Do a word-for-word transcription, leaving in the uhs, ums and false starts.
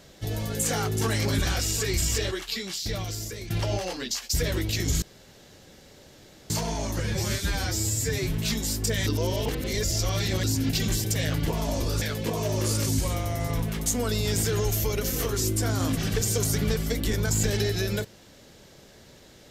Top brain when I say Syracuse, y'all say orange. Syracuse. Orange. When I say Q-Town, Lord, it's all yours. Q-Town ballers and ballers. Wow. twenty and zero for the first time. It's so significant. I said it in the